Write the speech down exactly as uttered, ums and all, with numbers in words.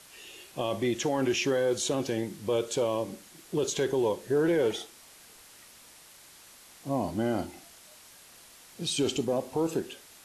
uh, be torn to shreds, something. But um, let's take a look. Here it is. Oh man, it's just about perfect.